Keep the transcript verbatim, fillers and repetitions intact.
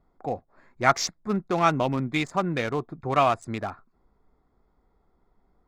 고 약 십 분 동안 머문 뒤 선내로 돌아왔습니다.